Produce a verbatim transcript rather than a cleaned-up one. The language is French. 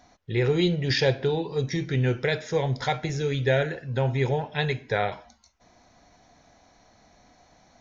Les ruines du château occupent une plate-forme trapézoïdale d'environ un hectare.